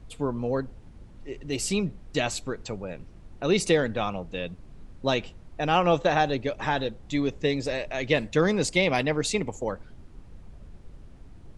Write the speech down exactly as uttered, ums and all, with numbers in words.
were more, they seemed desperate to win. At least Aaron Donald did. Like, and I don't know if that had to go, had to do with things. Again, during this game, I'd never seen it before.